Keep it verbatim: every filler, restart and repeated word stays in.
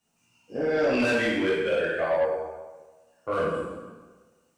Well, maybe we'd better call Herman.